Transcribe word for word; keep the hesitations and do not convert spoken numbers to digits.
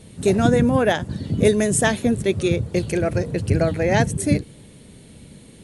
que no demora el mensaje entre que el que lo, el que lo redacte